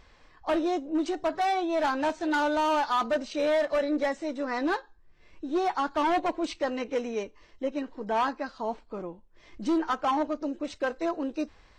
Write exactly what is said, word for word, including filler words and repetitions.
और ये मुझे पता है ये राना सनाउल्लाह और आबद शेर और इन जैसे जो है ना, ये आकाओं को खुश करने के लिए, लेकिन खुदा का खौफ करो। जिन आकाओं को तुम खुश करते हो उनकी